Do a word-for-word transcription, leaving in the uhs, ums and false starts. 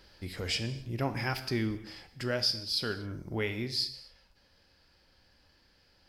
cushion. You don't have to dress in certain ways.